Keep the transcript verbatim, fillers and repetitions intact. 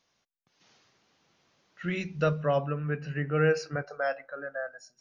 Treat the problem with rigorous mathematical analysis.